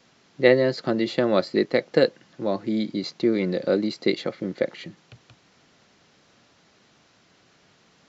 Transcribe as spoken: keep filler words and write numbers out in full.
Daniel's condition was detected while he is still in the early stage of infection